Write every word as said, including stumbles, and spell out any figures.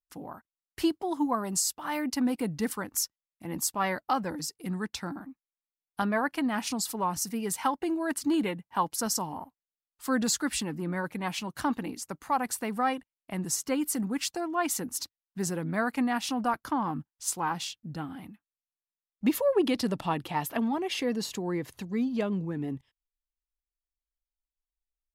for people who are inspired to make a difference and inspire others in return. American National's philosophy is helping where it's needed helps us all. For a description of the American National companies, the products they write, and the states in which they're licensed, visit american national dot com slash dine. Before we get to the podcast, I want to share the story of three young women